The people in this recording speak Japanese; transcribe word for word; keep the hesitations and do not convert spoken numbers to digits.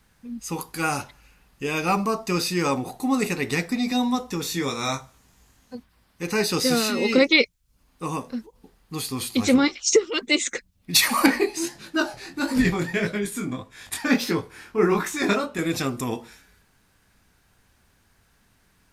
そっか。いや、頑張ってほしいわ。もうここまで来たら逆に頑張ってほしいわな。え、大将、寿じゃあ、お会司、計、あ、どうしたどうした大将。一万円してもらっていいですか？いちまん円す、な、なんで今値上がりすんの？大将、俺ろくせんえん払ってよね、ちゃんと。